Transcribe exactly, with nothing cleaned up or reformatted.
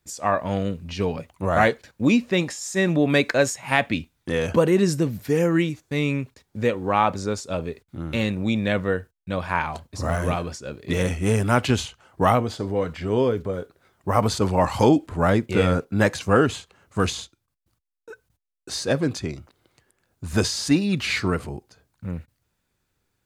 our own joy, right. right? We think sin will make us happy, yeah. but it is the very thing that robs us of it, mm. and we never know how it's right. going to rob us of it. Yeah, yeah, yeah, not just rob us of our joy, but rob us of our hope, right? Yeah. The next verse, verse seventeen, the seed shriveled, mm.